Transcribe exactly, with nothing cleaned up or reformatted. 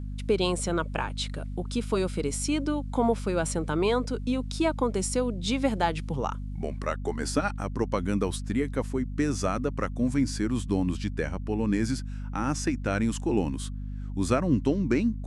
Experiência na prática. O que foi oferecido, como foi o assentamento e o que aconteceu de verdade por lá. Bom, para começar, a propaganda austríaca foi pesada para convencer os donos de terra poloneses a aceitarem os colonos. Usaram um tom bem